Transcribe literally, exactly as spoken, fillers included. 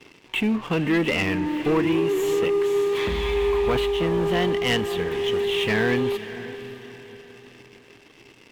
two hundred forty-six. Questions and Answers with Sharon